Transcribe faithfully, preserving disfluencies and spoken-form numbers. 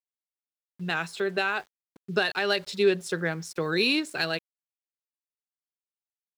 mastered that, but I like to do Instagram stories. I like